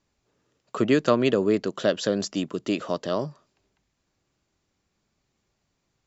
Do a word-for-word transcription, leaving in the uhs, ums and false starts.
could you tell me the way to Klapsons the Boutique Hotel